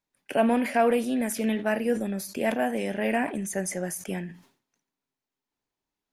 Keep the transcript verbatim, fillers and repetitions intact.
Ramón Jáuregui nació en el barrio donostiarra de Herrera en San Sebastián.